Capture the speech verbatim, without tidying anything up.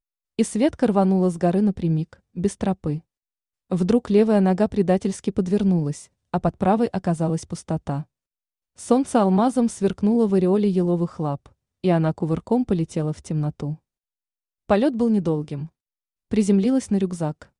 И Светка рванула с горы напрямик, без тропы. Вдруг левая нога предательски подвернулась, а под правой оказалась пустота. Солнце алмазом сверкнуло в ореоле еловых лап, и она кувырком полетела в темноту. Полет был недолгим. Приземлилась на рюкзак.